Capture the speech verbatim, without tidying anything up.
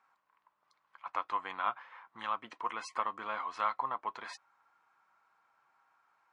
A tato vina měla být podle starobylého zákona potrestána.